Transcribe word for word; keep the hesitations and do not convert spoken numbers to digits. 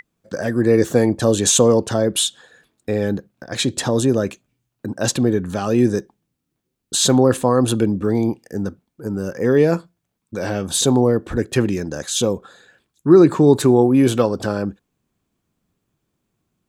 The AgriData thing tells you soil types and actually tells you like an estimated value that similar farms have been bringing in the in the area that have similar productivity index. So really cool tool. We use it all the time.